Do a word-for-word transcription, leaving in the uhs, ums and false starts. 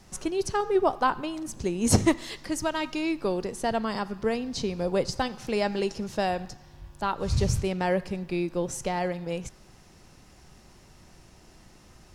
Can you tell me what that means, please? Because when I Googled, it said I might have a brain tumour, which thankfully Emily confirmed that was just the American Google scaring me.